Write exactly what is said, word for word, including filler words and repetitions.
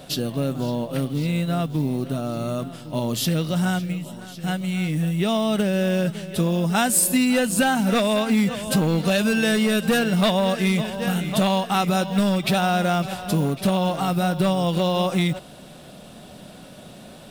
عاشق واعقی نبودم، عاشق همین همین یاره. تو هستی زهرایی، تو قبله دلهایی، من تا ابد نوکرم، تو تا ابد آقایی.